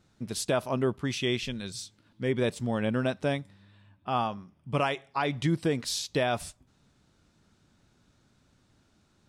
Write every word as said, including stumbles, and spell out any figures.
the Steph underappreciation is maybe that's more an internet thing. Um, but I, I do think Steph